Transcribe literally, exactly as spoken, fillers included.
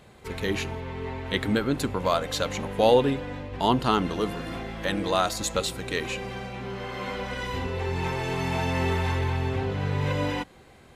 A commitment to provide exceptional quality, on-time delivery, and glass to specification.